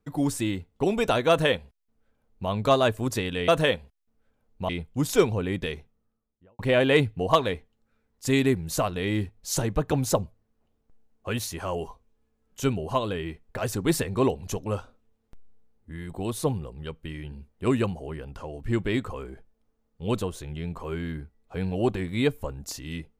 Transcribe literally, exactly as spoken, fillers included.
故事講俾大家聽，孟加拉虎謝利大家聽，會傷害你哋，尤其係你毛克利，謝利唔殺你，誓不甘心。喺時候將毛克利介紹俾成個狼族啦。如果森林入邊有任何人投票俾佢，我就承認佢係我哋嘅一份子。